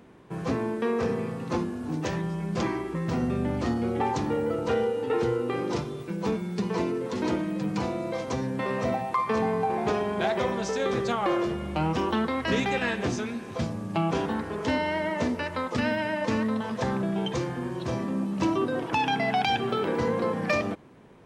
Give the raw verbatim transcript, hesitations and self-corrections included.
Back on the steel guitar, Deacon Anderson.